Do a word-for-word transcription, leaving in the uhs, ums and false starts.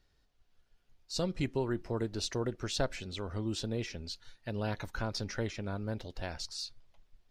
Some people reported distorted perceptions or hallucinations and lack of concentration on mental tasks.